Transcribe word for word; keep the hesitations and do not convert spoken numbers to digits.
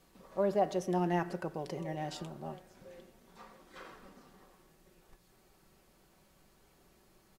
Or is that just non-applicable to international law?